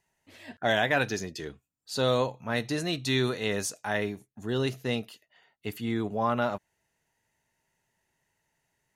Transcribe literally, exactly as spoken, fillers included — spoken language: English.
All right, I got a Disney do. So my Disney do is I really think if you want to